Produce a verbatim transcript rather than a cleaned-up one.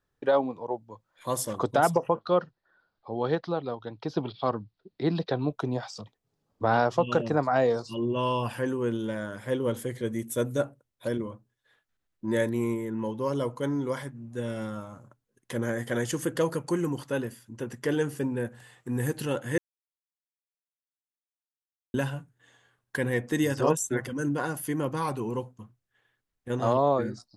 كتير قوي من اوروبا. حصل فكنت قاعد حصل بفكر، هو هتلر لو كان كسب الحرب ايه اللي كان ممكن يحصل؟ بفكر كده الله معايا يا اسطى. الله، حلو ال- حلوة الفكرة دي، تصدق حلوة. يعني الموضوع لو كان الواحد آه، كان هي- كان هيشوف الكوكب كله مختلف. انت بتتكلم في ان ان هتلر لها كان هيبتدي بالظبط. يتوسع كمان بقى فيما بعد اوروبا. يا نهار اه يا ابيض. اسطى،